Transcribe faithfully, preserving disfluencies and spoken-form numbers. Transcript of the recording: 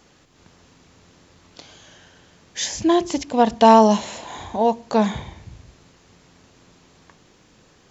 шестнадцать кварталов окко